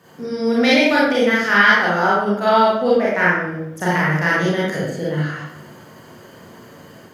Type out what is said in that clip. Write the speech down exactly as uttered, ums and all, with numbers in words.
อืม วุ้นไม่ได้กวนตีนนะคะ แต่ว่าวุ้นก็พูดไปตามสถานการณ์ที่มันเกิดขึ้นน่ะค่ะ